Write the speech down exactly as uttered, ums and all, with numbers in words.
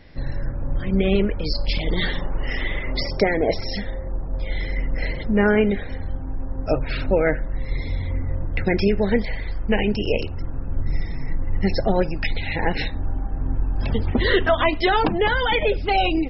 My name is Jenna Stannis. nine oh four twenty-one ninety-eight. That's all you can have. No, I don't know anything!